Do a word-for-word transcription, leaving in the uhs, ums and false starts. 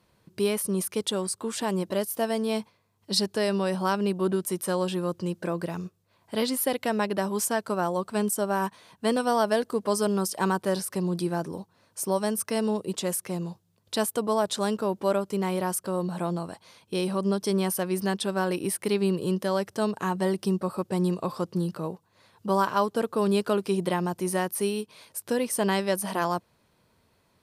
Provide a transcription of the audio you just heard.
piesni, skečov, skúšanie, predstavenie, že to je môj hlavný budúci celoživotný program. Režisérka Magda Husáková-Lokvencová venovala veľkú pozornosť amatérskému divadlu, slovenskému i českému. Často bola členkou poroty na Jiráskovom Hronove. Jej hodnotenia sa vyznačovali iskrivým intelektom a veľkým pochopením ochotníkov. Bola autorkou niekoľkých dramatizácií, z ktorých sa najviac hrala